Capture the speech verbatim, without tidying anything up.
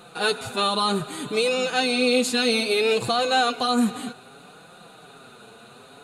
أكفره من أي شيء خلقه